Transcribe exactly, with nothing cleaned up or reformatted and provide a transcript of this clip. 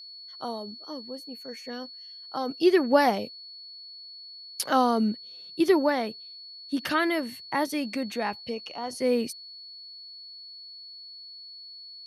Um, oh, wasn't he first round? Um, either way, um, either way, he kind of as a good draft pick, as a